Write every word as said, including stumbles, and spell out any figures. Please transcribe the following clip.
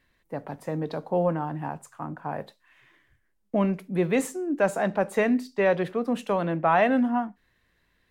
der Patient mit der koronaren Herzkrankheit. Und wir wissen, dass ein Patient, der Durchblutungsstörungen in den Beinen hat,